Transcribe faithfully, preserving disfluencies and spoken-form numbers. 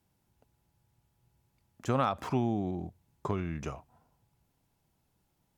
저는 앞으로 걸죠.